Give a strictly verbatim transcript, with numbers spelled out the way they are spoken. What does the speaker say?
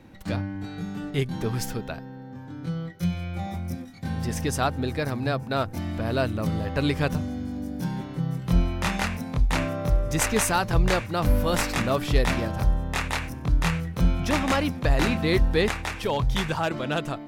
का एक दोस्त होता है जिसके साथ मिलकर हमने अपना पहला लव लेटर लिखा था, जिसके साथ हमने अपना फर्स्ट लव शेयर किया था, जो हमारी पहली डेट पे चौकीदार बना था।